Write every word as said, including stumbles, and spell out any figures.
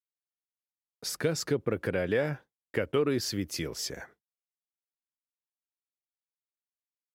Сказка про короля, который светился.